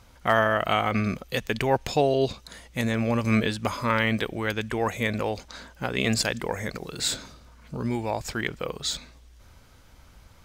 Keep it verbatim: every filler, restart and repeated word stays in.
are um, at the door pull, and then one of them is behind where the door handle, uh, the inside door handle is. Remove all three of those.